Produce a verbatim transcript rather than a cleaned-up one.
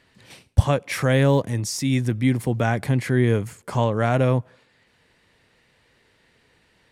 putt trail and see the beautiful backcountry of Colorado.